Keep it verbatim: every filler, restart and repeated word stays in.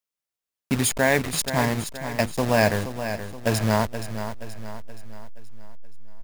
He described his time at the latter as not as not as not as not as not as not